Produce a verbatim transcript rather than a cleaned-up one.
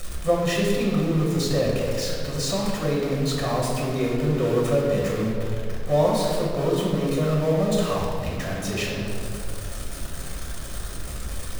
From the shifting gloom of the staircase to the soft radiance cast through the open door of her bedroom was, for Buzz Maker, an almost heartening transition.